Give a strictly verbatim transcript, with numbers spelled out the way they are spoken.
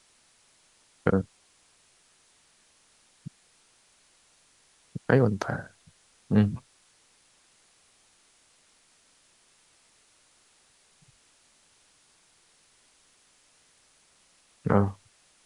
آه. ايوه انت. مم. اه